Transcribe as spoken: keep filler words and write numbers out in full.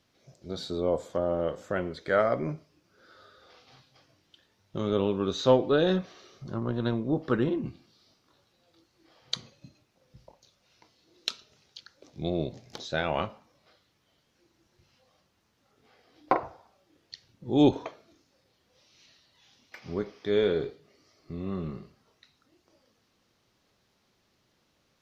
This is off uh, friend's garden. And we've got a little bit of salt there, and we're going to whoop it in. Ooh, sour. Ooh, wicked. Mmm.